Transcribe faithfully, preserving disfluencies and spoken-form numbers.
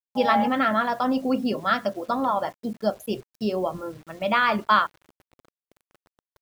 กินร้านนี้มานานมากแล้วตอนนี้กูหิวมากแต่กูต้องรอแบบอีกเกือบสิบคิวอ่ะมึงมันไม่ได้หรือเปล่า